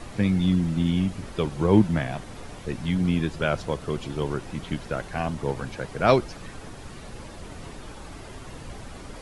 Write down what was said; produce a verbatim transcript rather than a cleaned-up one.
thing you need, the roadmap that you need as basketball coaches over at teach hoops dot com. Go over and check it out.